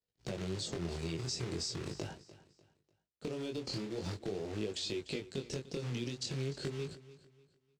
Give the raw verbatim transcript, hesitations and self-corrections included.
다는 소망이 생겼습니다. 그럼에도 불구하고 역시 깨끗했던 유리창에 금이